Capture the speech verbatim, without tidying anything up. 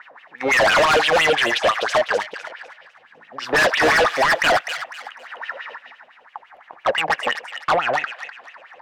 Yeah, why you injure yourself or something? Is that your haircut? Okay, what's it? Oh, I like it.